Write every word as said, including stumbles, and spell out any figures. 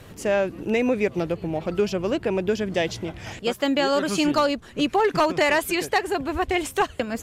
Це неймовірна допомога, дуже велика, ми дуже вдячні. Jestem Białorusinką i, i Polką teraz już tak z obywatelstwa.